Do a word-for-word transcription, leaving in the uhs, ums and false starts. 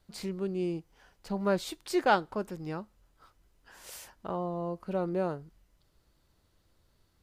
질문이 정말 쉽지가 않거든요. 어, 그러면